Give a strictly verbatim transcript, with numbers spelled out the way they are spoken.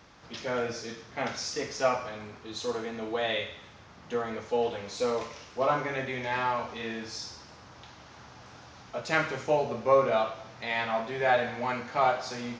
because it kind of sticks up and is sort of in the way during the folding. So what I'm going to do now is attempt to fold the boat up, and I'll do that in one cut so you